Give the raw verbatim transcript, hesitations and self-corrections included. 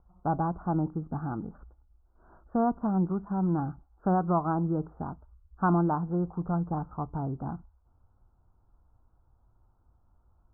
و بعد همه چیز به هم ریخت. شاید چند روز هم نه، شاید واقعا یک شب، همان لحظه کوتاهی که از خواب پریدم.